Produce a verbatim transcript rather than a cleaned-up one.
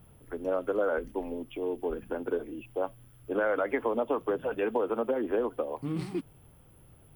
Primeramente le agradezco mucho por esta entrevista. Y la verdad que fue una sorpresa ayer, por eso no te avisé, Gustavo.